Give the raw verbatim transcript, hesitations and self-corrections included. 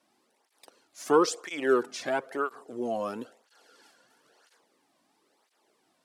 First Peter chapter one,